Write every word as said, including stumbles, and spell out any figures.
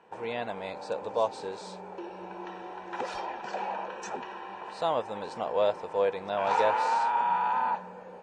Every enemy except the bosses. Some of them it's not worth avoiding though, I guess.